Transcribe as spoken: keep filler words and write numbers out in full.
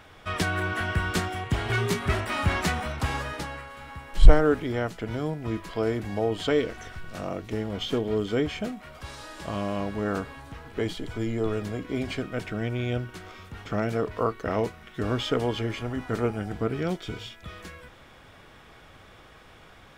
Saturday afternoon we played Mosaic, a game of Civilization, uh, where basically you're in the ancient Mediterranean trying to work out your civilization to be better than anybody else's.